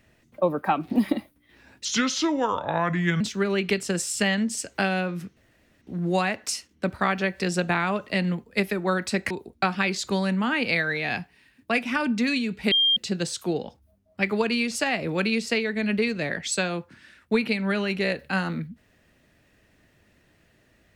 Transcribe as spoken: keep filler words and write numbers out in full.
overcome. Just so our audience really gets a sense of what the project is about, and if it were to a high school in my area, like, how do you pitch it to the school? Like, what do you say? What do you say you're going to do there? So we can really get um,